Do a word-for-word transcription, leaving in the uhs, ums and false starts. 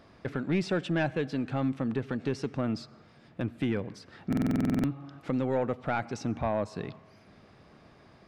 different research methods and come from different disciplines and fields, from the world of practice and policy.